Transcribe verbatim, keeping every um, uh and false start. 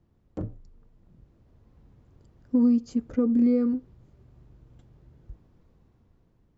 выйти проблем